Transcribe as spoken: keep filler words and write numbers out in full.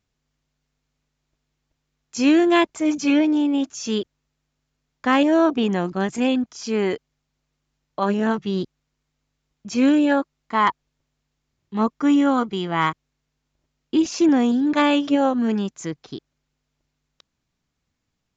じゅうがつじゅうににち火曜日の午前中およびじゅうよっか木曜日は医師の院外業務につき